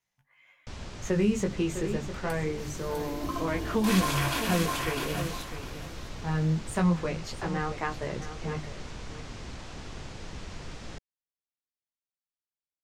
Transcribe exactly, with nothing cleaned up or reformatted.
So these are pieces of prose, or, or I call them poetry, um, some of which are now gathered in a